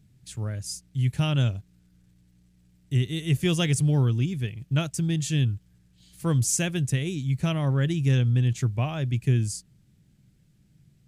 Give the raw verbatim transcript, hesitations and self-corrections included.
rest, you kind of, it, it feels like it's more relieving. Not to mention, from seven to eight, you kind of already get a miniature bye because